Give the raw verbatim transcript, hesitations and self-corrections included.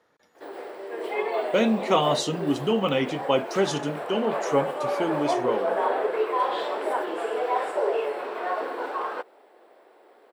Ben Carson was nominated by President Donald Trump to fill this role.